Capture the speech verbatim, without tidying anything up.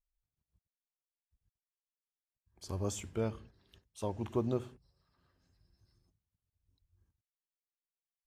Ça va, super. Ça en coûte quoi de neuf?